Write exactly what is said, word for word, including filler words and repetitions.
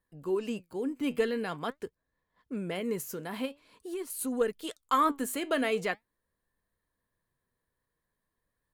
گولی کو نگلنا مت۔ میں نے سنا ہے یہ سور کی آنت سے بنائی جاتی